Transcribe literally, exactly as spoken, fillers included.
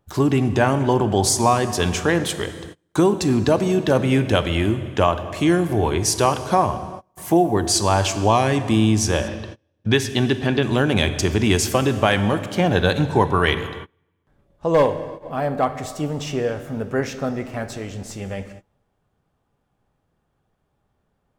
including downloadable slides and transcript, go to www.peervoice.com forward slash YBZ. This independent learning activity is funded by Merck Canada Incorporated. Hello, I am Doctor Stephen Chia from the British Columbia Cancer Agency in Vancouver.